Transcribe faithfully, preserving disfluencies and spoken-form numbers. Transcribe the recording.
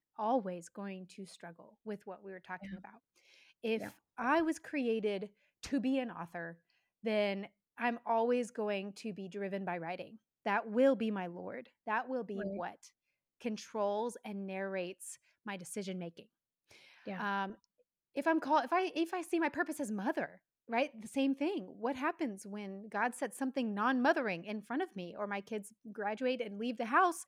always going to struggle with what we were talking yeah. about. If yeah. I was created to be an author, then I'm always going to be driven by writing. That will be my Lord. That will be right. what controls and narrates my decision making. Yeah. Um, if I'm called, if I if I see my purpose as mother, right? The same thing. What happens when God sets something non-mothering in front of me, or my kids graduate and leave the house